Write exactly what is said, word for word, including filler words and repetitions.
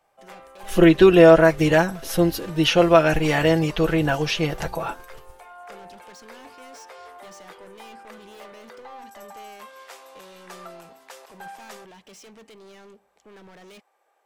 Fruitu lehorrak dira zuntz disolbagarriaren iturri nagusietakoa.